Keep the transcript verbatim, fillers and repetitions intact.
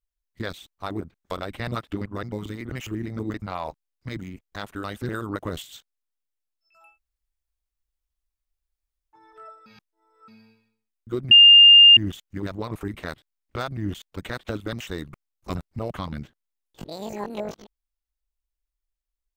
Yes, I would, but I cannot do it. Rainbow Zayden is reading the wait now. Maybe, after I fit her requests. Good news, you have won a free cat. Bad news, the cat has been saved. Uh, no comment. Please remove